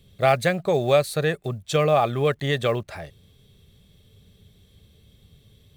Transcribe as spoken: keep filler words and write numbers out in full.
ରାଜାଙ୍କ ଉଆସରେ ଉଜ୍ଜଳ ଆଲୁଅଟିଏ ଜଳୁଥାଏ ।